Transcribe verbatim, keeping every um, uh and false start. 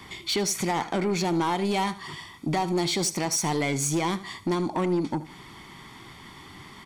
Siostra Róża Maria, dawna siostra Salezja, nam o nim